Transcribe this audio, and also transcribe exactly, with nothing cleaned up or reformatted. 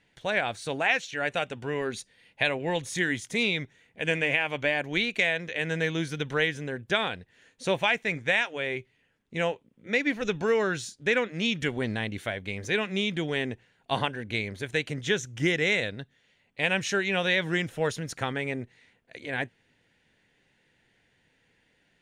playoffs. So last year, I thought the Brewers had a World Series team, and then they have a bad weekend, and then they lose to the Braves, and they're done. So if I think that way, you know, maybe for the Brewers, they don't need to win ninety-five games. They don't need to win one hundred games. If they can just get in, and I'm sure, you know, they have reinforcements coming, and, you know, I